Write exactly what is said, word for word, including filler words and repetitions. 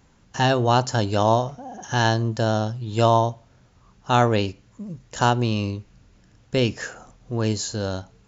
I water you and uh, you are coming back with uh,